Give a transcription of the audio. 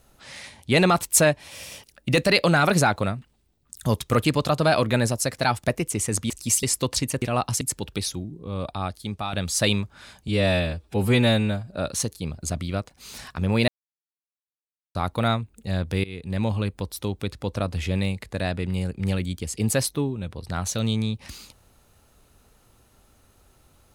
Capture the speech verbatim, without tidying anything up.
Jen matce. Jde tedy o návrh zákona od protipotratové organizace, která v petici se sbírá sto třicet asi podpisů a tím pádem Sejm je povinen se tím zabývat. A mimo jiné zákona by nemohly podstoupit potrat ženy, které by měly dítě z incestu nebo z násilnění.